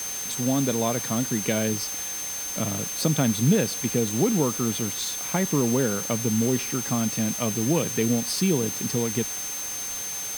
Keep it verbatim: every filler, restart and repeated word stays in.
It's one that a lot of concrete guys uh, sometimes miss because woodworkers are hyper aware of the moisture content of the wood. They won't seal it until it gets